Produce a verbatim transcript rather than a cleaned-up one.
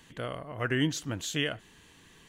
Og det eneste, man ser,